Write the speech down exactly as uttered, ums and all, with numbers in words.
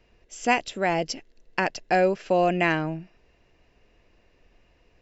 Set red at oh four now.